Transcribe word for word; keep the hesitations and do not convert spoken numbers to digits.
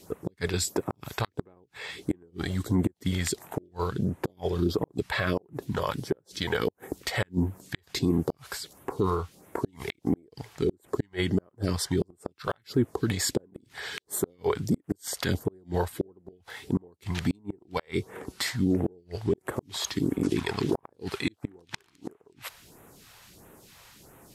like I just uh, talked about, you know, you can get these for dollars on the pound, not just, you know, ten, fifteen bucks per pre-made meal. Those pre-made Mountain House meals and such are actually pretty spendy. So it's definitely a more affordable and more convenient way to roll when it comes to eating in the wild if you are bringing your own.